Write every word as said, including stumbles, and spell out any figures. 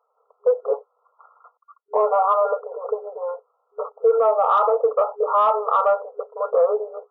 Richtig. Und da haben wir mit diesen riesigen Systemen gearbeitet, was wir haben, aber dieses Modell, dieses